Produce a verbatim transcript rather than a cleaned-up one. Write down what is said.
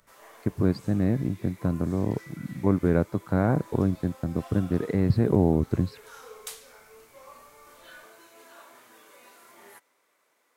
que puedes tener intentándolo volver a tocar o intentando aprender ese o otro instrumento.